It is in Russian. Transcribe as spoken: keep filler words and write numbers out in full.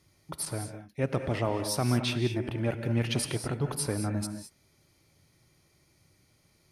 Это, пожалуй, самый очевидный пример коммерческой продукции наносемантики.